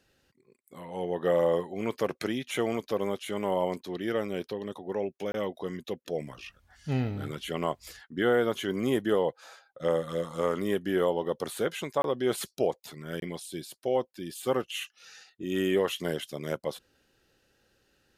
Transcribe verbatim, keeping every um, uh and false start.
ovoga, unutar priče, unutar, znači, ono, avanturiranja i tog nekog roleplaya u kojem mi to pomaže. Mm. Znači, ono, bio je, znači, nije bio, uh, uh, nije bio ovoga Perception, tada bio je Spot, ne, imao si Spot i Search i još nešto, ne, pa